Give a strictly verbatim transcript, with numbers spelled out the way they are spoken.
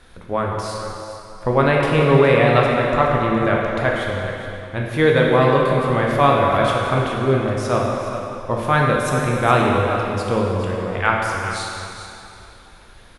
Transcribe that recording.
At once. For when I came away, I left my property without protection, and fear that while looking for my father, I shall come to ruin myself, or find that something valuable has been stolen during my absence.